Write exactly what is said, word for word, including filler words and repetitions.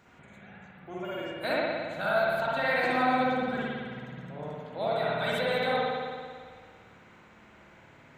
कौन सा करें? सब जगह ऐसे मानो तो तुम करी और क्या कैसे रहेगा?